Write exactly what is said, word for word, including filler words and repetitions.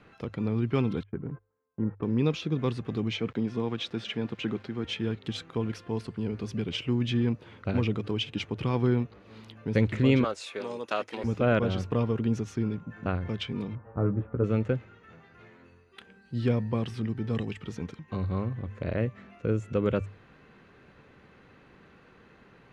Tak, a na ulubiony dla ciebie. Mm, To mi na przykład bardzo podoba się organizować te święta, przygotowywać się w jakikolwiek sposób, nie wiem, to zbierać ludzi, Tak. może gotować jakieś potrawy, więc Ten taki bardziej, klimat No, świąt, no ta mamy takie bardziej atmosfera. sprawy organizacyjne, Tak. bardziej no. A lubisz prezenty? Ja bardzo lubię darować prezenty. Aha, okej. To jest dobra